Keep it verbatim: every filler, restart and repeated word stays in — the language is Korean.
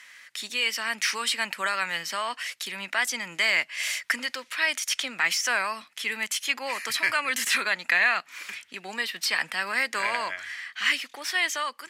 기계에서 한 두어 시간 돌아가면서 기름이 빠지는데 근데 또 프라이드 치킨 맛있어요. 기름에 튀기고 또 첨가물도 들어가니까요. 이 몸에 좋지 않다고 해도 네. 아 이게 고소해서 끊을